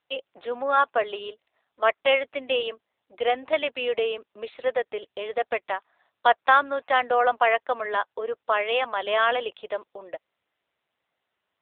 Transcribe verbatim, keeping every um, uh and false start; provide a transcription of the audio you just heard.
ജുമുഅ പള്ളിയിൽ വട്ടെഴുത്തിന്റെയും ഗ്രന്ഥലിപിയുടെയും മിശ്രിതത്തിൽ എഴുതപ്പെട്ട പത്താം നൂറ്റാണ്ടോളം പഴക്കമുള്ള ഒരു പഴയ മലയാള ലിഖിതം ഉണ്ട്.